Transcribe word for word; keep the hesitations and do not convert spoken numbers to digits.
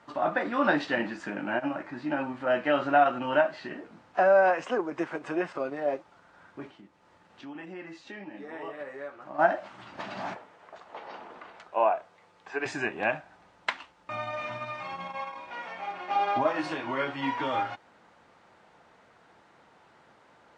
But I bet you're no stranger to it, man, like, because, you know, with uh, Girls Aloud and all that shit. Uh, it's a little bit different to this one, yeah. Wicked. Do you want to hear this tune then? Yeah, yeah, yeah, man. Alright? Alright, so this is it, yeah? What is it, wherever you go?